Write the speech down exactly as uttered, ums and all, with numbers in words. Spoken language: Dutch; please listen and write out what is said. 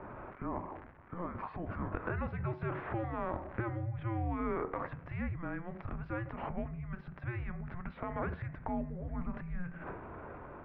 Ja, ja, interessant. Ja. En als ik dan zeg van, uh, ja, maar hoezo uh, accepteer je mij? Want uh, we zijn toch gewoon hier met z'n tweeën. Moeten we er samen uit zien te komen hoe we dat hier